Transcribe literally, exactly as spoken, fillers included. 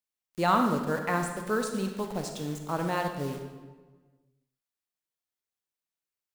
The onlooker asks the first needful questions automatically.